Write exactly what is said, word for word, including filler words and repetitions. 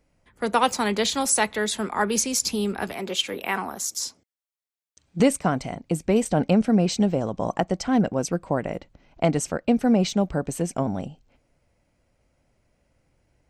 for thoughts on additional sectors from R B C's team of industry analysts. This content is based on information available at the time it was recorded and is for informational purposes only.